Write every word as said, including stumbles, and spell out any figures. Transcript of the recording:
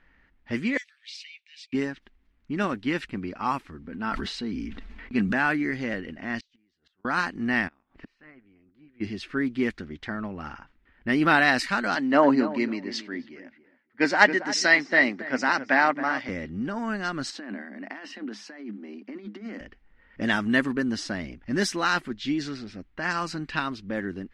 Have you ever received this gift? You know, a gift can be offered but not received. You can bow your head and ask Jesus right now to save you and give you his free gift of eternal life. Now you might ask, how do I know he'll give me this free gift? Because I did the same thing, because I bowed my head knowing I'm a sinner and asked him to save me, and he did. And I've never been the same. And this life with Jesus is a thousand times better than